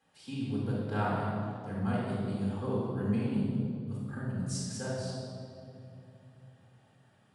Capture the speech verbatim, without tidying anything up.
he would but die, there might yet be a hope remaining of permanent success.